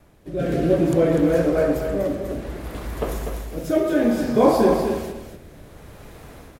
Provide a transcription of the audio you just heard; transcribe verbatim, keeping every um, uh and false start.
Like the one is white and red, the light is strong. But sometimes gossip